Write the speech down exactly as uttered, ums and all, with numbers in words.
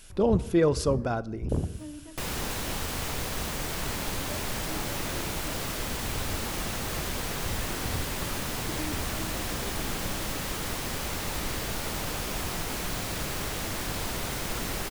Don't feel so badly.